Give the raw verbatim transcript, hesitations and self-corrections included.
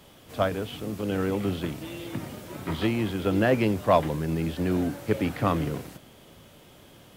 Hepatitis and venereal disease. Disease is a nagging problem in these new hippie communes.